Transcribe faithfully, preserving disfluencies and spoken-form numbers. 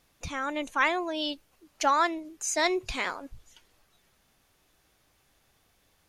Town and finally Johnson Town.